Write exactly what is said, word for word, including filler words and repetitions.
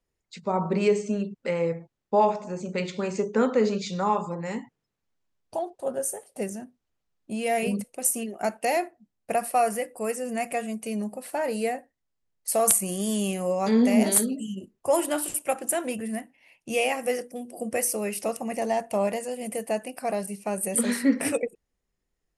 tipo, abrir, assim, é, portas, assim, pra gente conhecer tanta gente nova, né? Com toda certeza. E aí, tipo assim, até para fazer coisas, né, que a gente nunca faria sozinho, ou até Uhum. assim, com os nossos próprios amigos, né? E aí, às vezes, com, com pessoas totalmente aleatórias, a gente até tem coragem de fazer essas coisas.